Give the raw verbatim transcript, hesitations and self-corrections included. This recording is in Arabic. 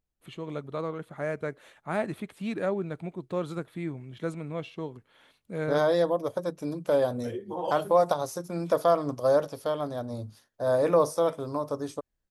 في شغلك، بتطور ايه في حياتك. عادي، في كتير قوي انك ممكن تطور ذاتك فيهم، مش لازم ان هو الشغل. ده آه، هي برضه حتة إن أنت يعني هل في وقت حسيت إن أنت فعلا اتغيرت فعلا يعني؟ آه، إيه اللي وصلك للنقطة دي شوية؟